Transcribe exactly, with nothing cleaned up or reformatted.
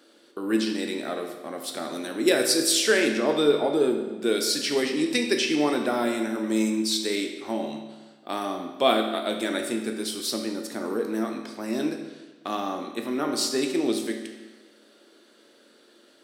originating out of out of Scotland there. But yeah, it's it's strange. All the all the, the situation. You'd think that she'd want to die in her main state home. Um, but again, I think that this was something that's kind of written out and planned. Um, if I'm not mistaken, was Vic-